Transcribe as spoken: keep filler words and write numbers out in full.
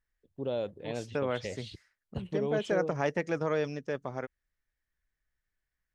পুরা এনার্জি বুঝতে সব পারছি। শেষ। তারপরে অবশ্য টেম্পারেচার এত হাই থাকলে ধরো এমনিতে পাহাড়